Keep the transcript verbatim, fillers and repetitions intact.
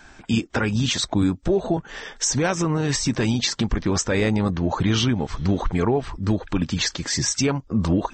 и трагическую эпоху, связанную с титаническим противостоянием двух режимов, двух миров, двух политических систем, двух